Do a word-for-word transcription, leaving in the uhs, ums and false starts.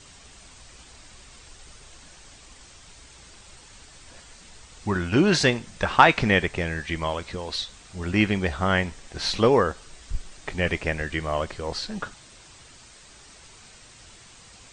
We're losing the high kinetic energy molecules. We're leaving behind the slower kinetic energy molecules.